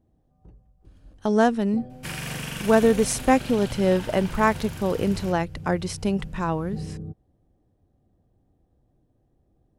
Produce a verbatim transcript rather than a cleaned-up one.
eleven. Whether the speculative and practical intellect are distinct powers.